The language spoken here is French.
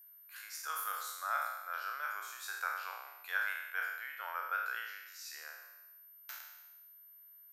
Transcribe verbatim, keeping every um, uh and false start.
Christopher Smart n'a jamais reçu cet argent car il perdut dans la bataille judiciaire.